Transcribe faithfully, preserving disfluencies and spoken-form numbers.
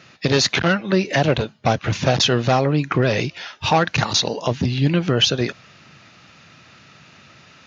It is currently edited by Professor Valerie Gray Hardcastle of the University